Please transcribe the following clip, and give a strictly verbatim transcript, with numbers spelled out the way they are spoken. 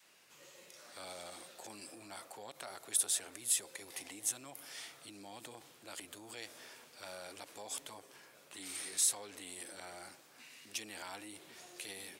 eh, con una quota a questo servizio che utilizzano in modo da ridurre eh, l'apporto di soldi eh, generali che